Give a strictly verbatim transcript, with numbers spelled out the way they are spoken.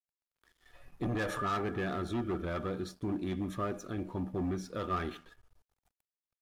In der Frage der Asylbewerber ist nun ebenfalls ein Kompromiss erreicht.